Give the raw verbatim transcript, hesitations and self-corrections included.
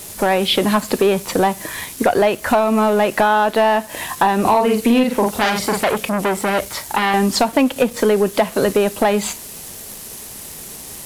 It has to be Italy. You've got Lake Como, Lake Garda, um, all these beautiful places that you can visit. Um, so I think Italy would definitely be a place